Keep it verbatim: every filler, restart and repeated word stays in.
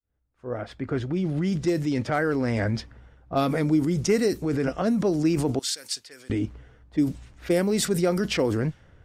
for us because we redid the entire land, um, and we redid it with an unbelievable sensitivity to families with younger children,